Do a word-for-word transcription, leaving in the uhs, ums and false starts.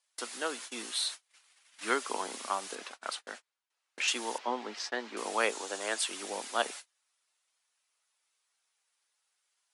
of no use. You're going on there to ask her, or she will only send you away with an answer you won't like.